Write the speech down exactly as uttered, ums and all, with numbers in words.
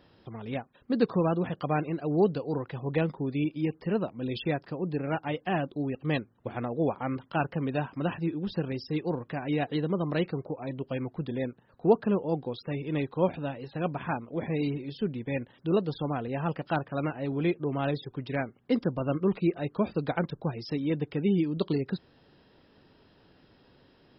Soomaaliya. Midda koowaad waxay qabaan in awoodda ururka hoggaankoodii iyo tirada maleeshiyaadka u dirira ay aad u wiiqmeen waxaana ugu wacan qaar ka mid ah madaxdii ugu sarreysay ururka ayaa ciidamada Mareykanku ay duqeymo ku dileen kuwa kale oo goostay inay kooxda isaga baxaan waxay isu dhiibeen dowladda Soomaaliya halka qaar kalena ay weli dhoomalaysi ku jiraan inta badan dhulkii ay kooxda gacanta ku haysay iyo dekadihii u dakhliga